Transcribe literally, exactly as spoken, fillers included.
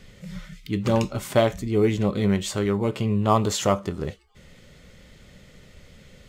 you don't affect the original image, so you're working non-destructively.